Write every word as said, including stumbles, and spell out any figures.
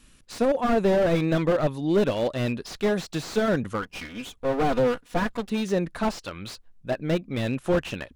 So are there a number of little and scarce discerned virtues, or rather faculties and customs, that make men fortunate.